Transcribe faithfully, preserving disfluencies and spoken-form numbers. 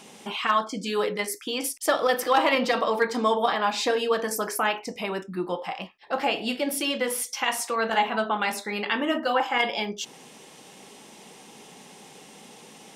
how to do this piece. So let's go ahead and jump over to mobile and I'll show you what this looks like to pay with Google Pay. Okay, you can see this test store that I have up on my screen. I'm gonna go ahead and